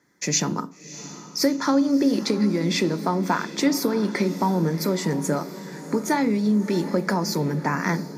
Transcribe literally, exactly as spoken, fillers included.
是什么。所以抛硬币这个原始的方法之所以可以帮我们做选择，不在于硬币会告诉我们答案，